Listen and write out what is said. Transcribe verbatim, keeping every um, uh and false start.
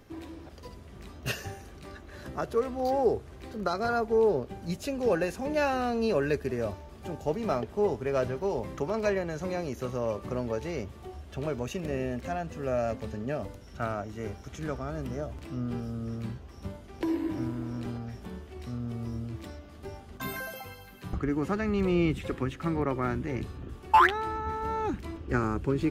아 쫄보 좀 나가라고. 이 친구 원래 성향이 원래 그래요. 좀 겁이 많고 그래가지고 도망가려는 성향이 있어서 그런 거지 정말 멋있는 타란툴라거든요. 자 이제 붙이려고 하는데요. 음... 음... 음... 그리고 사장님이 직접 번식한 거라고 하는데 야 번식